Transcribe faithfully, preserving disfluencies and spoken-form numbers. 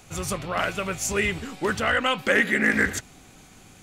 It's a surprise up its sleeve. We're talking about bacon in it.